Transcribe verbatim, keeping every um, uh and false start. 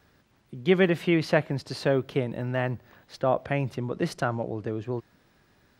Give it a few seconds to soak in and then start painting. But this time what we'll do is we'll